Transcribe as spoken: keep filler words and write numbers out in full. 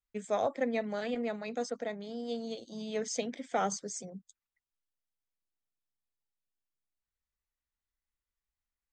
avó para minha mãe, a minha mãe passou para mim e, e eu sempre faço assim.